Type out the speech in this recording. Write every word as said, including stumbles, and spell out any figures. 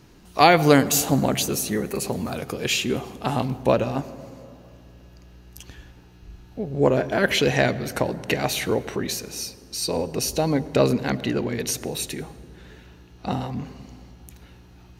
I've learned so much this year with this whole medical issue, um, but uh, what I actually have is called gastroparesis. So the stomach doesn't empty the way it's supposed to. Um,